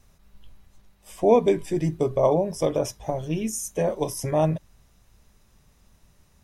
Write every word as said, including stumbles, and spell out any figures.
Vorbild für die Bebauung soll das Paris der Osmanen